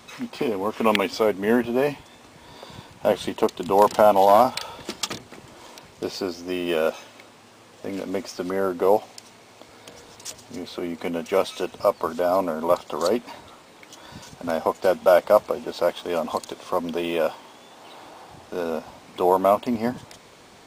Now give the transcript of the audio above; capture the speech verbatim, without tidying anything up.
Okay, working on my side mirror today. I actually took the door panel off. This is the uh, thing that makes the mirror go. So you can adjust it up or down or left to right. And I hooked that back up. I just actually unhooked it from the, uh, the door mounting here.